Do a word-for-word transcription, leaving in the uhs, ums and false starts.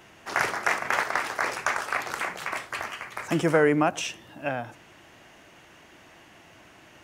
Thank you very much. Uh,